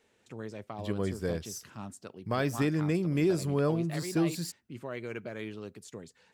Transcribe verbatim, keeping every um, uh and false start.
stories I follow de Moisés. Constantly. Mas ele nem mesmo é um dos seus... Before I go to bed, I usually look at stories.